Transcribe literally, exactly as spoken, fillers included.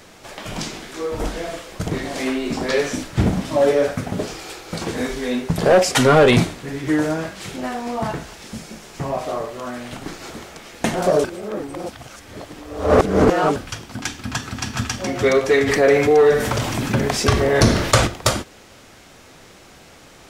Here's me, this. Oh yeah. There's me. That's nutty. Did you hear that? No, what? Oh, I thought it was raining. I thought it was raining. Yeah. Built-in cutting board. Let me see that.